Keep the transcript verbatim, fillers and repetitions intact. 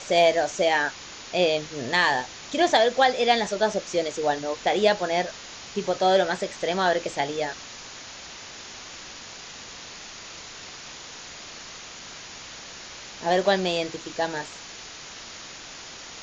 ser, o sea, eh, nada. Quiero saber cuáles eran las otras opciones igual. Me gustaría poner tipo todo lo más extremo a ver qué salía. A ver cuál me identifica más.